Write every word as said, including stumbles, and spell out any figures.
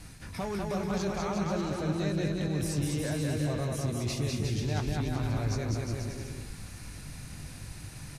حول برمجة عرض الفنان التونسي الفرنسي ميشيل بجناح في مهرجان